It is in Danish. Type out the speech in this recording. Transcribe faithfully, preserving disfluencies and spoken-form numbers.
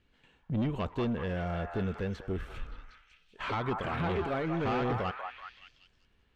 Vinivret, den er, den er dansk bøf. Hakkedrenge. Hakkedrenge. Hakkedrenge.